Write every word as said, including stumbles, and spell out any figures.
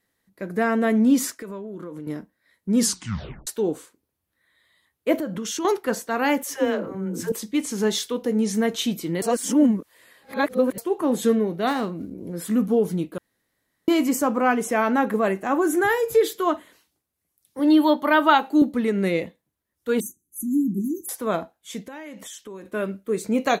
когда она низкого уровня, низких постов. Эта душонка старается зацепиться за что-то незначительное, за сумму. Как бы стукал жену, да, с любовником. Леди собрались, а она говорит, а вы знаете, что у него права купленные? То есть свидетельство считает, что это, то есть не так